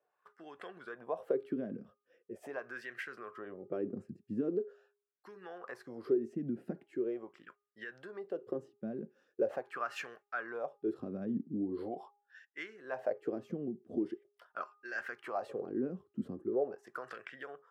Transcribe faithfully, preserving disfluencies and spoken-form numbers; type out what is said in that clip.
Pour autant, vous allez devoir facturer à l'heure. Et c'est la deuxième chose dont je vais vous parler dans cet épisode. Comment est-ce que vous choisissez de facturer vos clients ? Il y a deux méthodes principales, la facturation à l'heure de travail ou au jour, et la facturation au projet. Alors, la facturation à l'heure, tout simplement, bah, c'est quand un client